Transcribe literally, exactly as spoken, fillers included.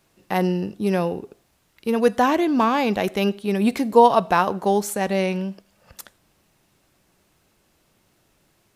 And, you know, you know, with that in mind, I think, you know, you could go about goal setting